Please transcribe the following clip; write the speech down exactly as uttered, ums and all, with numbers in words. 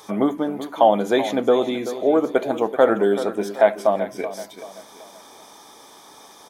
movement, colonization abilities, or the potential predators of this taxon exist.